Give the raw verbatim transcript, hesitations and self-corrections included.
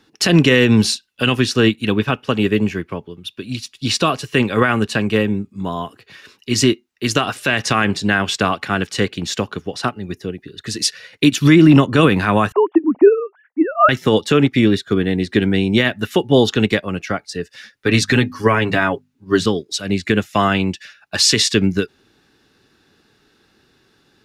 ten games, and obviously, you know, we've had plenty of injury problems, but you you start to think around the ten game mark, is it is that a fair time to now start kind of taking stock of what's happening with Tony Pulis? Because it's it's really not going how I thought it would go. You know, I thought Tony Pulis coming in is going to mean, yeah, the football's going to get unattractive, but he's going to grind out results, and he's going to find a system that